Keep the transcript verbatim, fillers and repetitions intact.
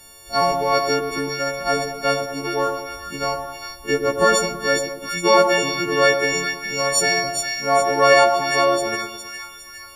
If the person present, if you are making the right thing, you are saying, you are the right out to